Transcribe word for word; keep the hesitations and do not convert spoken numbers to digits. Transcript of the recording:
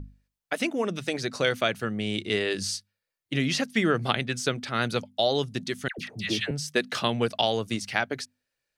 I think one of the things that clarified for me is, you know, you just have to be reminded sometimes of all of the different conditions that come with all of these CapEx.